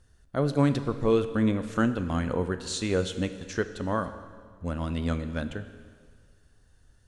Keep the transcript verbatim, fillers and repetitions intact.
I was going to propose bringing a friend of mine over to see us make the trip tomorrow, went on the young inventor.